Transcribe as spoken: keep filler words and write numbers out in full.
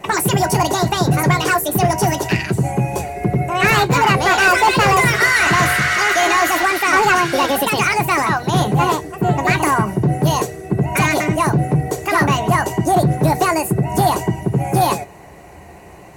From a serial killer to gain fame, around the house and serial killer. Alright, give it up for uh, good fellas. You know, it's just one fella. Oh, we got one. We gotta get sixteen. The other fella. Oh, man. Go ahead. The Vato. Yeah. Check it. Yo. Come on, baby. Yo. Get it. Good fellas. Yeah. Yeah.